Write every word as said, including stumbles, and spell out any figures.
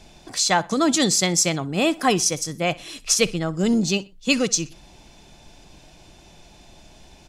学者久野淳先生の名解説で、奇跡の軍人、樋口